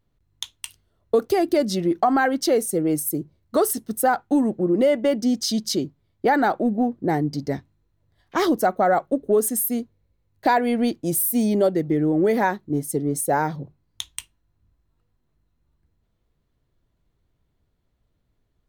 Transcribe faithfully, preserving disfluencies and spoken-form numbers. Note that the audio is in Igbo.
Okeke jiri ọmarịcha eserese gosipụta urukpuru n'ebe dị iche iche ya na ugwu na ndịda. Ahụtakwara ukwu osisi karịrị isii nọdebere onwe ha n'eserese ahụ.